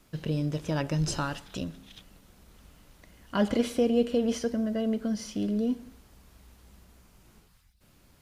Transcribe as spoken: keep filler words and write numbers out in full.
a prenderti, ad agganciarti. Altre serie che hai visto che magari mi consigli?